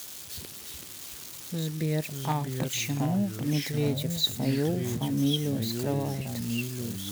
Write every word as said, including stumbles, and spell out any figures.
Сбер, а почему Медведев свою фамилию скрывает?